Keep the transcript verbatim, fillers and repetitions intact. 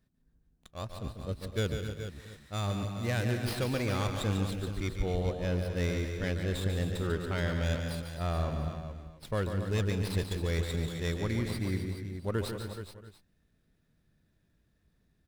Awesome. That's good. Um, yeah, there's so many options for people as they transition into retirement. Um, as far as living situations, Jay, what do you see? What are